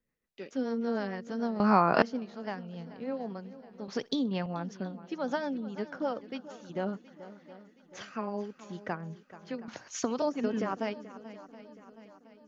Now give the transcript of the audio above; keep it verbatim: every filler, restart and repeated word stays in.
对，真的欸，真的很好啊，而且你说两年，因为我们都是一年完成，基本上你的课被挤的超级干，就什么东西都夹在一起。